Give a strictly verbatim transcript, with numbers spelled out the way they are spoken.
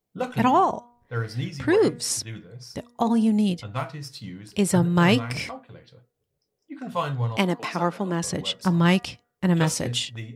Luckily, at all. There is an easy proves way to do this, that all you need and that is, to use is a mic you can find one on and a powerful message. A mic and a Just message.